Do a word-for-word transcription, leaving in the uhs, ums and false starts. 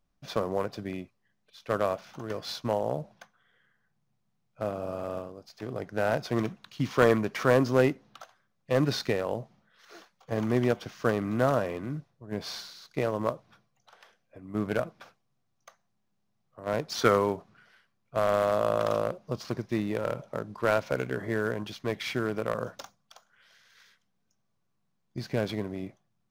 So I want it to be, to start off real small. Uh, let's do it like that. So I'm going to keyframe the translate and the scale, and maybe up to frame nine, we're going to scale them up and move it up. All right, so uh, let's look at the uh, our graph editor here and just make sure that our these guys are going to be